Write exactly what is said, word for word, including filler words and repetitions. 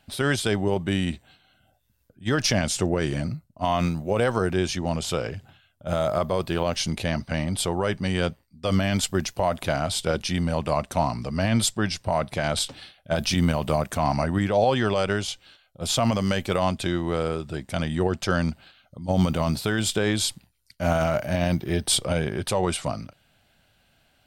Thursday will be your chance to weigh in on whatever it is you want to say uh, about the election campaign. So write me at the Mansbridge Podcast at gmail dot com. The Mansbridge Podcast at gmail dot com. I read all your letters. Uh, some of them make it onto uh, the kind of your turn moment on Thursdays, uh, and it's uh, it's always fun.